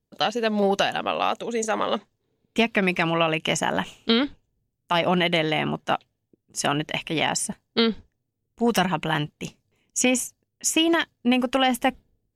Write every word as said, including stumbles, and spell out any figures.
sitä muuta elämänlaatua siinä samalla. Tiedätkö, mikä mulla oli kesällä? Mm? Tai on edelleen, mutta se on nyt ehkä jäässä. Mm. Puutarhapläntti. Siis siinä niin kuin tulee sitä